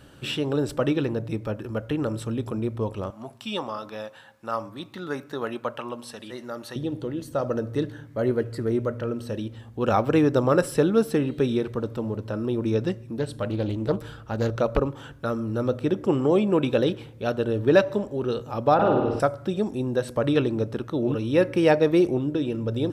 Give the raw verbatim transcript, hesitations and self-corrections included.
விஷயங்களின் ஸ்படிகலிங்கத்தை பற்றி நாம் சொல்லிக்கொண்டே போகலாம். முக்கியமாக நாம் வீட்டில் வைத்து வழிபட்டாலும் சரி, நாம் செய்யும் தொழில் ஸ்தாபனத்தில் வழி வச்சு வழிபட்டாலும் சரி, ஒரு அபரிவிதமான செல்வ செழிப்பை ஏற்படுத்தும் ஒரு தன்மையுடையது இந்த ஸ்படிகலிங்கம். அதற்கப்புறம் நாம் நமக்கு இருக்கும் நோய் நொடிகளை அதை விளக்கும் ஒரு அபார ஒரு சக்தியும் இந்த ஸ்படிகலிங்கத்திற்கு ஒரு இயற்கையாகவே உண்டு என்பதையும்